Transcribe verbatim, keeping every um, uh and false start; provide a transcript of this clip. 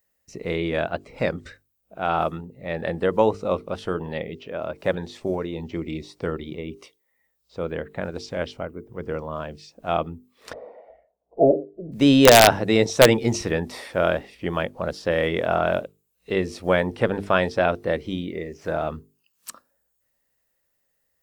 a uh, a temp, um, and and they're both of a certain age. Uh, Kevin's forty and Judy is thirty-eight, so they're kind of dissatisfied with, with their lives. Um, the uh, the inciting incident, uh, if you might want to say, uh, is when Kevin finds out that he is um,